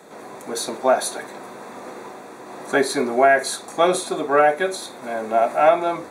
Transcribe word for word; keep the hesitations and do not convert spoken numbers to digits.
with some plastic. Placing the wax close to the brackets and not on them.